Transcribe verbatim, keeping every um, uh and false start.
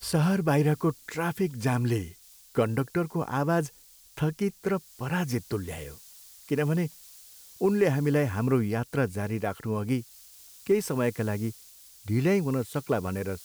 सहर बाहिरको ट्राफिक जामले कन्डक्टरको आवाज थकित र पराजित तुल्यायो किनभने उनले हामीलाई हाम्रो यात्रा जारी राख्नुअघि केही समयका लागि ढिल्याइ हुन सक्ला भनेर